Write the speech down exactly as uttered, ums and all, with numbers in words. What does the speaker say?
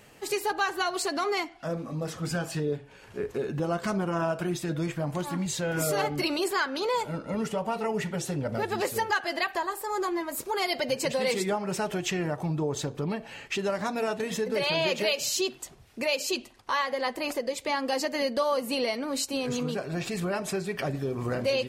Știi să bați la ușă, domne? Mă scuzați, de la camera trei sute doisprezece am fost trimis să... Să trimiți la mine? Nu știu, a patra ușă pe stânga. Pe, pe stânga, pe dreapta, lasă-mă, domne, spune repede ce Știți, dorești. Eu am lăsat o cerere acum două săptămâni și de la camera trei sute doisprezece... Gre, greșit, greșit. Aia de la trei sute doisprezece e angajată de două zile, nu știe nimic. Scuza, știți, vreau să zic, adică vreau De să